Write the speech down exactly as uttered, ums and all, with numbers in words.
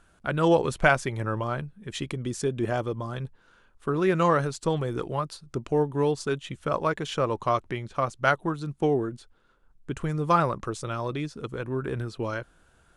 I know what was passing in her mind, if she can be said to have a mind, for Leonora has told me that once the poor girl said she felt like a shuttlecock being tossed backwards and forwards between the violent personalities of Edward and his wife.